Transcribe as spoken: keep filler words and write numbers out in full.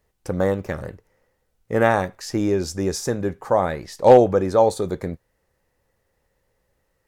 to mankind. In Acts, he is the ascended Christ. Oh, but he's also the con-